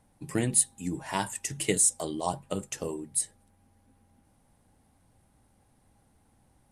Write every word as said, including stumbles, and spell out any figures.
Prince, you have to kiss a lot of toads.